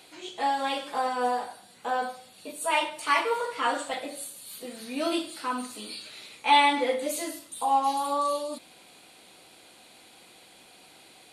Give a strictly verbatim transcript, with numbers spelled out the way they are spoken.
uh, like uh, uh, it's like type of a couch, but it's really comfy. And this is all